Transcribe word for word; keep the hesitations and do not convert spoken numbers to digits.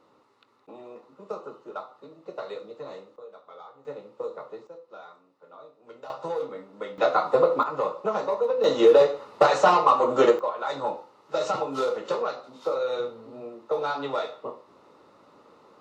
Chúng tôi thực sự đọc cái, cái tài liệu như thế này, tôi đọc bài báo như thế này, tôi cảm thấy rất là, phải nói mình đọc thôi mình mình đã cảm thấy bất mãn rồi. Nó phải có cái vấn đề gì ở đây? Tại sao mà một người được gọi là anh hùng? Tại sao một người phải chống lại uh, công an như vậy?